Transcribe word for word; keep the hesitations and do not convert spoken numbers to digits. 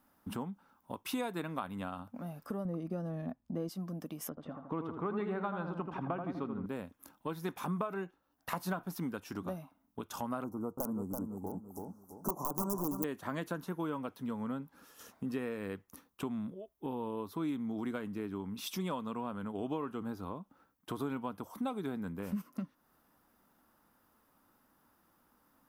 좀 피해야 되는 거 아니냐. 네, 그런 의견을 내신 분들이 있었죠. 그렇죠. 그런 얘기 해가면서 좀 반발도 있었는데 어쨌든 반발을 다 진압했습니다. 주류가. 네. 뭐 전화를 돌렸다는 얘기도 있고 그 과정에서 이제 장해찬 최고위원 같은 경우는 이제 좀 어, 소위 뭐 우리가 이제 좀 시중의 언어로 하면은 오버를 좀 해서 조선일보한테 혼나기도 했는데